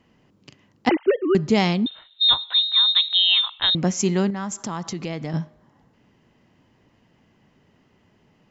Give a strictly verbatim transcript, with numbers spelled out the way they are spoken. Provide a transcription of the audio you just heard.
Dan and Barcelona star together.